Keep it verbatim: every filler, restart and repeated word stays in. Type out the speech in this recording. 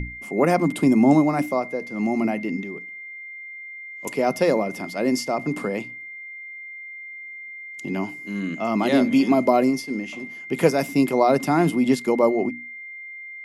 For what happened between the moment when I thought that to the moment I didn't do it? Okay, I'll tell you a lot of times. I didn't stop and pray. You know? Mm. Um, I yeah, didn't beat man. my body in submission because I think a lot of times we just go by what we